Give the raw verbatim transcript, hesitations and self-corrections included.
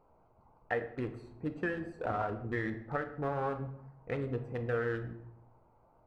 eight bit pictures. Uh, you can do Pokemon, any Nintendo